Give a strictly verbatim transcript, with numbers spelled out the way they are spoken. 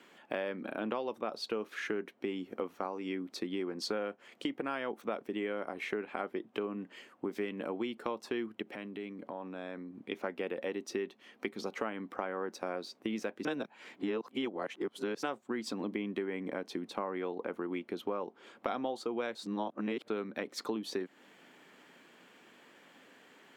Um, and all of that stuff should be of value to you. And so keep an eye out for that video. I should have it done within a week or two, depending on um, if I get it edited, because I try and prioritize these episodes. I've recently been doing a tutorial every week as well, but I'm also working on some exclusive